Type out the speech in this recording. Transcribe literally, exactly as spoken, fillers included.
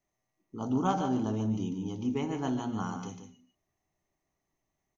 La durata della vendemmia dipende dalle annate.